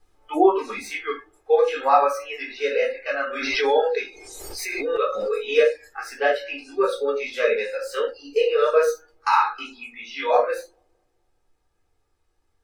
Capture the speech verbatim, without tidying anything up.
do outro município continuava sem energia elétrica na noite de ontem. Segundo a companhia, a cidade tem duas fontes de alimentação e em ambas há equipes de obras